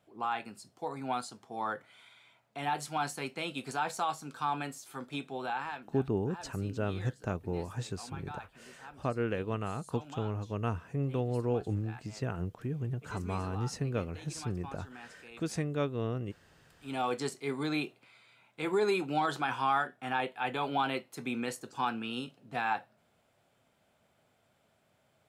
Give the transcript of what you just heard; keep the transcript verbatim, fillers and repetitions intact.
like and support who you want to support. And I just want to say thank you because I saw some comments from people that I haven't 고도 잠잠했다고 하셨습니다. 화를 내거나 걱정을 하거나 행동으로 옮기지 않고요. 그냥 가만히 생각을 했습니다. 그 생각은 You know, it just it really it really warms my heart and I I don't want it to be missed upon me that